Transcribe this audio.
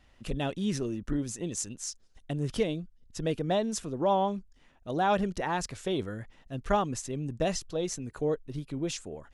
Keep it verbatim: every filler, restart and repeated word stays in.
could now easily prove his innocence, and the king, to make amends for the wrong, allowed him to ask a favor and promised him the best place in the court that he could wish for,